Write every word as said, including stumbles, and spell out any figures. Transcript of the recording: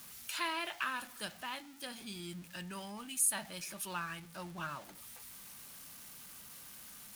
Cer ar dy ben dy hun yn ôl i sefyll o flaen y wal.